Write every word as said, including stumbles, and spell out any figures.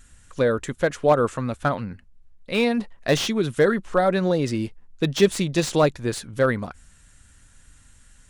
Claire to fetch water from the fountain. And, as she was very proud and lazy, the gypsy disliked this very much.